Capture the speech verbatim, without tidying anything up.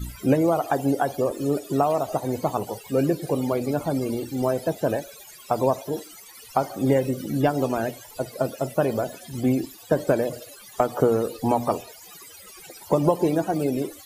lañ war a aj ñu aj ko la war a sax ñu saxal ko loolu lépp kon mooy li nga xam ne ni mooy tegtale ak waxtu ak léegi njàng ma rek ak ak ak tariba di tegtale ak mokkal kon bokk yi nga xam ne ni